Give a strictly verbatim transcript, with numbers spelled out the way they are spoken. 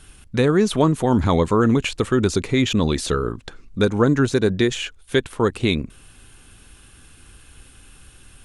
There is one form, however, in which the fruit is occasionally served that renders it a dish fit for a king.